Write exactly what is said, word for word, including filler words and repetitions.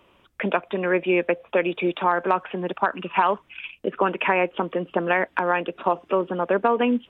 conducting a review of its thirty-two tower blocks, and the Department of Health is going to carry out something similar around its hospitals and other buildings.